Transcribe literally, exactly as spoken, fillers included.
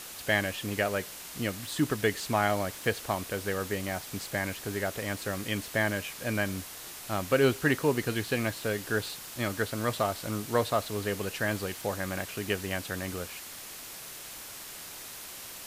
Spanish, and he got like, you know, super big smile, like fist pumped as they were being asked in Spanish because he got to answer them in Spanish. And then, uh, but it was pretty cool because we were sitting next to Gris, you know, Gris and Rosas, and Rosas was able to translate for him and actually give the answer in English.